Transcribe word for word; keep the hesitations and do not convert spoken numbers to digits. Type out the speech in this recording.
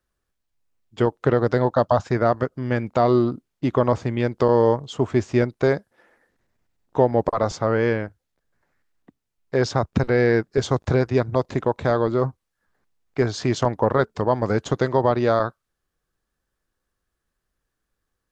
Yo creo que tengo capacidad me- mental y conocimiento suficiente como para saber esas tres, esos tres diagnósticos que hago yo, que sí son correctos. Vamos, de hecho tengo varias,